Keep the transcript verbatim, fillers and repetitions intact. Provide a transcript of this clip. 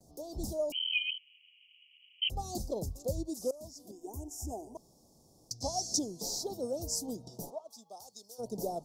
Baby girl's Michael. Baby girl's fiance. Part two, Sugar Ain't Sweet. Brought to you by the American Diabetes